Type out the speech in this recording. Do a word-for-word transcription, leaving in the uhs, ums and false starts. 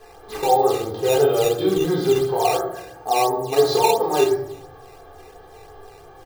Scholars in Canada do use this product. Um, myself and my